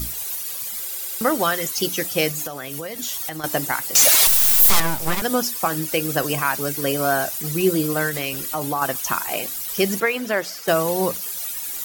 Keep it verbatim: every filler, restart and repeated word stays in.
Number one is teach your kids the language and let them practice it. Um, one of the most fun things that we had was Layla really learning a lot of Thai. Kids' brains are so